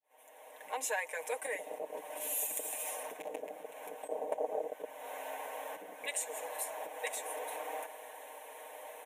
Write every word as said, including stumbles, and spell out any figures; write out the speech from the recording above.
Aan de zijkant, oké. Okay. Niks gevoeld. Niks gevoeld.